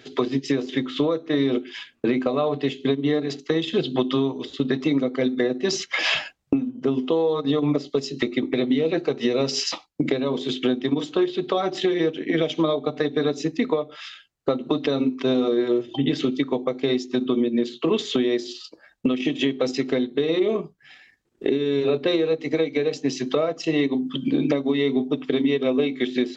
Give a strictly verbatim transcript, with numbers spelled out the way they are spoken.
pozicijas fiksuoti ir reikalauti iš premjerės, tai išvis būtų sudėtinga kalbėtis. Dėl to jau mes pasitikim premjerę, kad jie ras geriausius sprendimus toj situacijoje ir, ir aš manau, kad taip ir atsitiko, kad būtent jis sutiko pakeisti du ministrus, su jais nuoširdžiai pasikalbėjo. Ir tai yra tikrai geresnė situacija, jeigu, negu jeigu būtų premjerė laikiusis